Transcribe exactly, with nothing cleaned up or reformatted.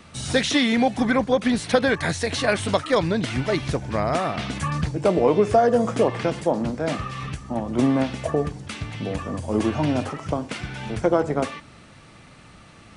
섹시 이목구비로 뽑힌 스타들 다 섹시할 수밖에 없는 이유가 있었구나. 일단 뭐 얼굴 사이즈는 크게 어떻게 할 수가 없는데 어, 눈매, 코, 뭐 얼굴형이나 턱선 세 가지가